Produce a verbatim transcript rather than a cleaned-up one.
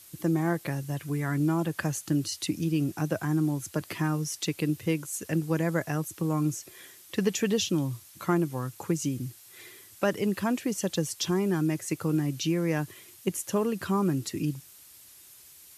with America that we are not accustomed to eating other animals but cows, chicken, pigs, and whatever else belongs to the traditional carnivore cuisine. But in countries such as China, Mexico, Nigeria, it's totally common to eat